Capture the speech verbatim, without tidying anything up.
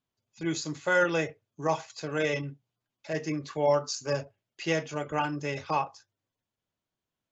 through some fairly rough terrain, heading towards the Piedra Grande hut.